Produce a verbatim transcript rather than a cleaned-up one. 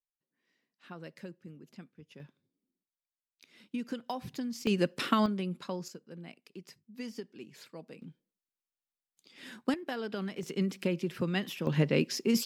how they're coping with temperature. You can often see the pounding pulse at the neck. It's visibly throbbing. When belladonna is indicated for menstrual headaches, it's